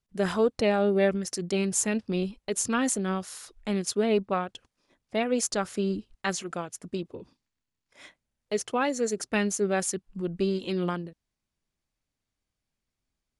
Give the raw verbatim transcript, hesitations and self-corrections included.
The hotel where Mister Dane sent me, it's nice enough in its way, but very stuffy as regards the people. It's twice as expensive as it would be in London.